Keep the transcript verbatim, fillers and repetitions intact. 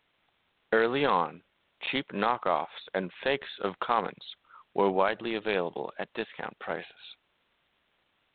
Early on, cheap knockoffs and fakes of commons were widely available at discount prices.